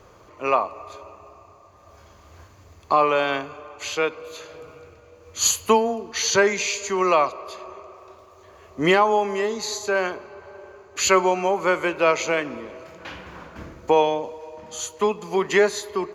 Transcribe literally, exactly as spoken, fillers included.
lat. Ale przed stu sześciu lat miało miejsce przełomowe wydarzenie. Po stu dwudziestu